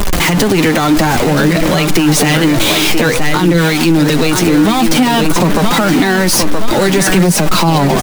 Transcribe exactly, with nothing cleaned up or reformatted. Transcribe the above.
head to leader dog dot org, like Dave said, and they're under, you know, the ways to get involved tab, corporate partners, or just give us a call.